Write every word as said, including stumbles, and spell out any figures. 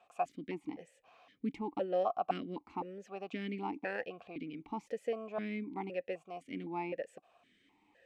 successful business. We talk a lot about what comes with a journey like that, including imposter syndrome, running a business in a way that's